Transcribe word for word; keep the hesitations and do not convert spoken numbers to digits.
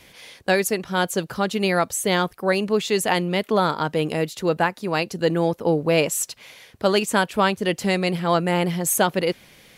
Those in parts of Codgenear up south, Greenbushes and Medlar are being urged to evacuate to the north or west. Police are trying to determine how a man has suffered it.